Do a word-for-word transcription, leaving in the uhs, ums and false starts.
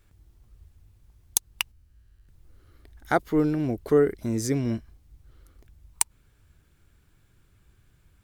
Aprɔw no mu kor ndze mu.